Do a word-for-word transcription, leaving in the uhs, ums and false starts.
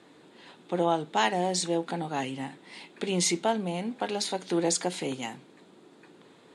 Però el pare es veu que no gaire, principalment per les factures que feia.